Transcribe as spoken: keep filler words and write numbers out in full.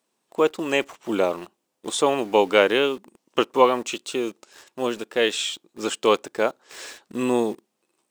което не е популярно. Особено в България. Предполагам, че ти можеш да кажеш защо е така, но